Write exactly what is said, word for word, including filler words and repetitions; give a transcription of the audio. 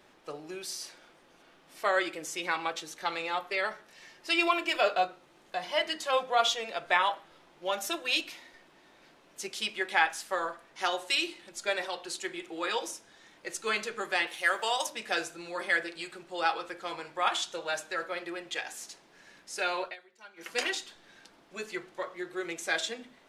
the loose fur. You can see how much is coming out there. So you want to give a, a, a head-to-toe brushing about once a week to keep your cat's fur healthy. It's going to help distribute oils. It's going to prevent hairballs, because the more hair that you can pull out with a comb and brush, the less they're going to ingest. So every time you're finished with your, your grooming session,